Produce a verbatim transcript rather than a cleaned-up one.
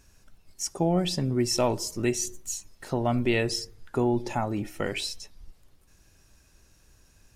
Scores and results lists Colombia's goal tally first.